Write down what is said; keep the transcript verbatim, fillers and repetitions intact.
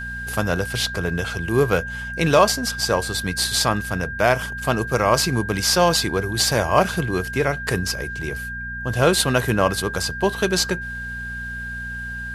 van hulle verskillende gelowe. En laasens gesels ons met Susan van der Berg van Operasie Mobilisasie oor hoe sy haar geloof deur haar kuns uitleef. Onthou, Sondagjoernaal is ook as 'n potgooi beskik.